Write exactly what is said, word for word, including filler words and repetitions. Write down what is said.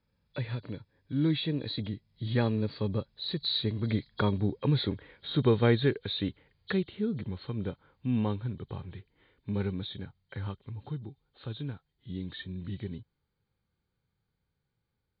ꯑꯩꯍꯥꯛꯅ ꯂꯣꯏꯁꯪ ꯑꯁꯤꯒꯤ ꯌꯥꯝꯅ ꯐꯕ ꯁꯤꯠ-ꯁꯦꯡꯕꯒꯤ ꯀꯥꯡꯕꯨ ꯑꯃꯁꯨꯡ ꯁꯨꯄꯔꯚꯥꯏꯖꯔ ꯑꯁꯤ ꯀꯩꯊꯦꯜꯒꯤ ꯃꯐꯝꯗ ꯃꯥꯡꯍꯟꯕ ꯄꯥꯝꯗꯦ, ꯃꯔꯝ ꯑꯁꯤꯅ ꯑꯩꯍꯥꯛꯅ ꯃꯈꯣꯏꯕꯨ ꯐꯖꯅ ꯌꯦꯡꯁꯤꯟꯕꯤꯒꯅꯤ ꯫